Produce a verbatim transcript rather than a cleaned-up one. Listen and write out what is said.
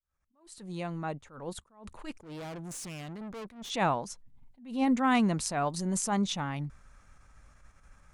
Most of the young mud turtles crawled quickly out of the sand and broken shells and began drying themselves in the sunshine.